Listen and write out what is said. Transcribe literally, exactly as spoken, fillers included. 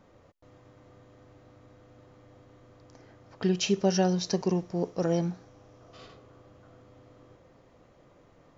включи пожалуйста группу рем